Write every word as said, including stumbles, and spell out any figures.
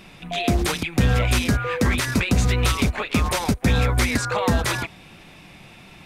Yeah, when you need a hit, remix to need it quick, it won't be a risk call.